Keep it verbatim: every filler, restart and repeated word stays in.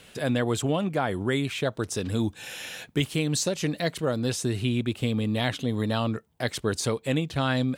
And there was one guy, Ray Shepherdson, who became such an expert on this that he became a nationally renowned expert. So anytime